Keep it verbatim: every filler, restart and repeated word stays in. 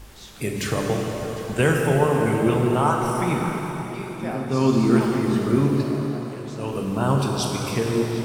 In trouble, therefore we will not fear, even though the earth be removed, though the mountains be carried